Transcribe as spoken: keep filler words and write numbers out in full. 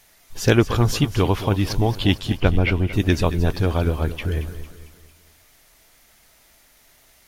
C'est le principe de refroidissement qui équipe la majorité des ordinateurs à l'heure actuelle.